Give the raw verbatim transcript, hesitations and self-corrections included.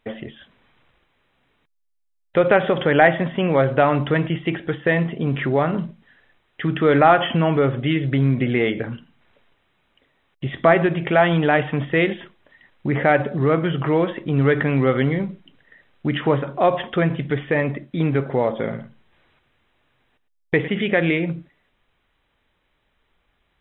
Total software licensing was down twenty-six percent in Q one due to a large number of deals being delayed. Despite the decline in license sales, we had robust growth in recurring revenue, which was up twenty percent in the quarter. Specifically,